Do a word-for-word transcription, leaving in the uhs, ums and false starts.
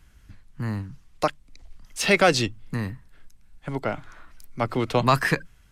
네. 딱 세 가지. 네. 해볼까요? 마크부터. 마크.